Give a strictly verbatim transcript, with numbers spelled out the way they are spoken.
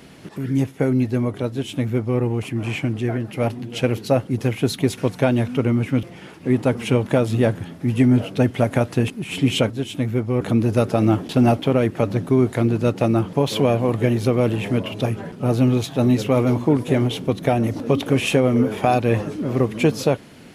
nie w pełni demokratycznych wyborów osiemdziesiąt dziewięć, czwartego czerwca i te wszystkie spotkania, które myśmy i tak przy okazji, jak widzimy tutaj plakaty ślicznych wyborów kandydata na senatora i patykuły kandydata na posła, organizowaliśmy tutaj razem ze Stanisławem Hulkiem spotkanie pod kościołem Fary w Robczycach.